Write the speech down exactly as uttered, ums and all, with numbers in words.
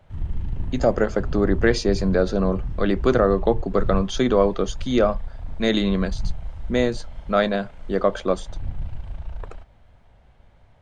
Idaprefektuuri pressiesindaja sõnul oli põdraga kokku põrganud sõiduautos Kia neli inimest - mees, naine ja kaks last.